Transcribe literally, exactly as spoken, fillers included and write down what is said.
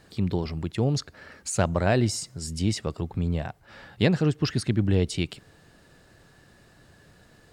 каким должен быть Омск, собрались здесь вокруг меня. Я нахожусь в Пушкинской библиотеке.